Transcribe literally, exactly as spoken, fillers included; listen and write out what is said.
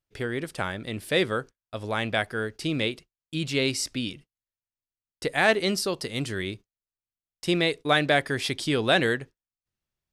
period of time in favor of linebacker teammate E J Speed. To add insult to injury, teammate linebacker Shaquille Leonard